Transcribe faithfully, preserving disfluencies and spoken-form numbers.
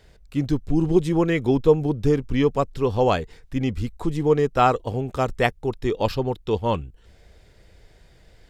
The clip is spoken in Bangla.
কিন্তু পূর্বজীবনে গৌতম বুদ্ধের প্রিয়পাত্র হওয়ায় তিনি ভিক্ষুজীবনে তাঁর অহংকার ত্যাগ করতে অসমর্থ হন